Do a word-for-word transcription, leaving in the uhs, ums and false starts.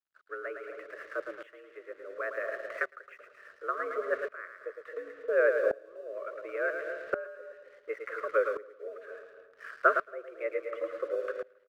relating to the sudden changes in the weather and temperature lies in the fact that two-thirds or more of the Earth's surface is covered with water, thus making it impossible to